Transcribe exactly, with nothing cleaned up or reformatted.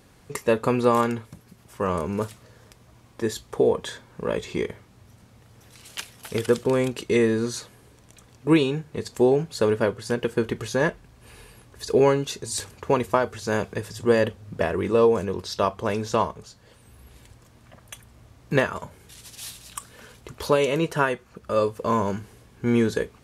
that comes on from this port right here. If the blink is green, it's full, seventy-five percent to fifty percent. If it's orange, it's twenty-five percent. If it's red, battery low, and it will stop playing songs. Now, to play any type of um, music,